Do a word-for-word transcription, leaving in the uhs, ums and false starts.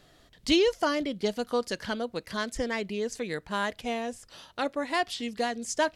Do you find it difficult to come up with content ideas for your podcast? Or perhaps you've gotten stuck